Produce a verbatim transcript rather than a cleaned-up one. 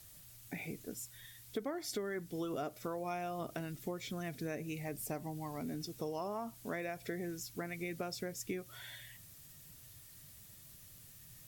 I hate this. Jabbar's story blew up for a while, and unfortunately after that he had several more run-ins with the law right after his renegade bus rescue.